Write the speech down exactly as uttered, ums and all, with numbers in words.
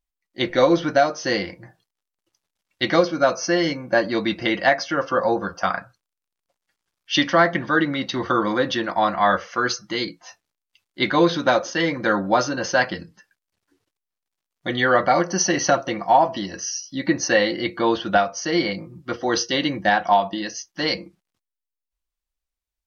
It goes without saying. It goes without saying that you'll be paid extra for overtime. She tried converting me to her religion on our first date. It goes without saying there wasn't a second. When you're about to say something obvious, you can say it goes without saying before stating that obvious thing.